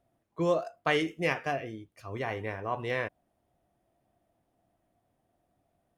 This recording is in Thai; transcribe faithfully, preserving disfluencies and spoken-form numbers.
ก็ไปเนี่ยก็ไอ้เขาใหญ่เนี่ยรอบเนี้ย